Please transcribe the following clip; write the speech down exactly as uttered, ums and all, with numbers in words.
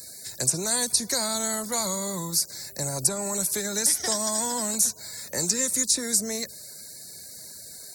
And tonight you got a rose, and I don't want to feel its thorns. And if you choose me...